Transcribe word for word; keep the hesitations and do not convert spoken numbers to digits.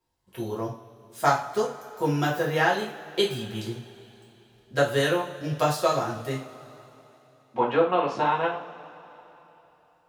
duro, fatto con materiali edibili. Davvero un passo avanti. Buongiorno Rossana.